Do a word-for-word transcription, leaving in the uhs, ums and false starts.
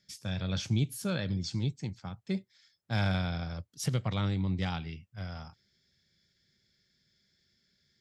Questa era la Schmitz, Emily Schmitz, infatti, uh, sempre parlando dei mondiali. Uh,